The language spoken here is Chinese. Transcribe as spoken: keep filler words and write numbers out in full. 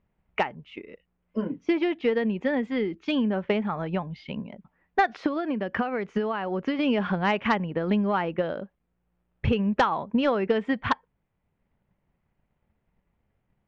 感觉，嗯，所以就觉得你真的是经营的非常的用心耶。那除了你的 cover 之外，我最近也很爱看你的另外一个频道，你有一个是拍